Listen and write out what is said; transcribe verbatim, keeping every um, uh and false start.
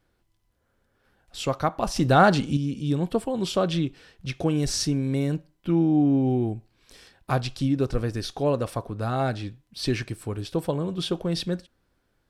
Sua capacidade, e, e eu não estou falando só de, de conhecimento adquirido através da escola, da faculdade, seja o que for. Eu estou falando do seu conhecimento